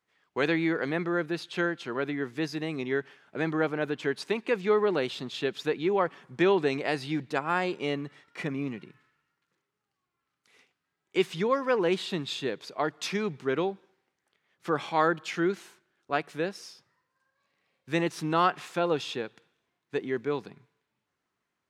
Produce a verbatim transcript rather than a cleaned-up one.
Whether you're a member of this church or whether you're visiting and you're a member of another church, think of your relationships that you are building as you die in community. If your relationships are too brittle for hard truth like this, then it's not fellowship that you're building.